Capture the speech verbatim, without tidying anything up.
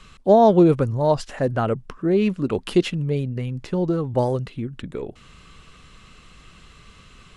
All would have been lost had not a brave little kitchen maid named Tilda volunteered to go.